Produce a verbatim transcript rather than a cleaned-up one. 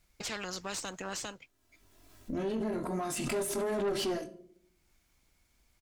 Escucharlos bastante, bastante. No, pero ¿cómo así que astrología?